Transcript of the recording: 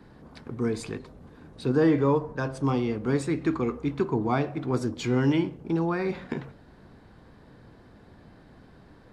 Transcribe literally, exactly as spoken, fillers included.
a bracelet. So there you go, that's my uh, bracelet. It took a, it took a while, it was a journey in a way.